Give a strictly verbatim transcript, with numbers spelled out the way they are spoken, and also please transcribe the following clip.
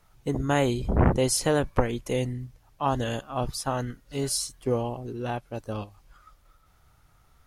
In May, they celebrate in honor of San Isidro Labrador.